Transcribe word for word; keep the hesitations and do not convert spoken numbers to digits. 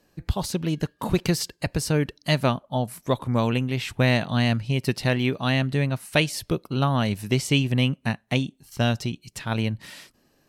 Possibly the quickest episode ever of Rock and Roll English, where I am here to tell you I am doing a Facebook Live this evening at eight thirty Italian